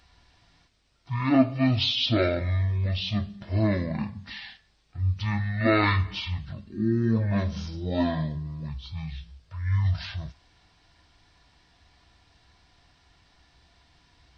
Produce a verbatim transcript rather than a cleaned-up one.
The other son was a poet, and delighted all of Rome with his beautiful